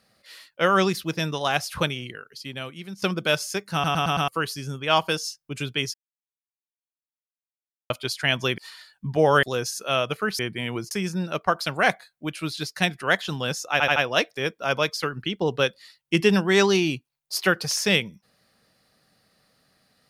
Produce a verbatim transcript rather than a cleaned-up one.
or at least within the last twenty years. You know, even some of the best sitcom first season of The Office, which was basically just translated boringless. Uh, the first it was season of Parks and Rec, which was just kind of directionless. I, I, I liked it. I liked certain people, but it didn't really start to sing.